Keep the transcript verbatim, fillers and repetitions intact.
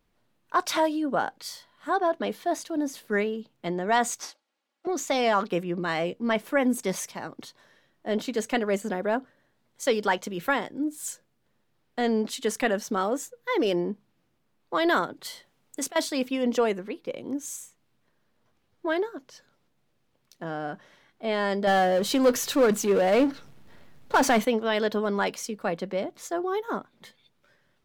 I'll tell you what. How about my first one is free, and the rest, we'll say I'll give you my, my friend's discount. And she just kind of raises an eyebrow. So you'd like to be friends? And she just kind of smiles. I mean, why not? Especially if you enjoy the readings. Why not? Uh, and uh, she looks towards you, eh? Plus, I think my little one likes you quite a bit, so why not?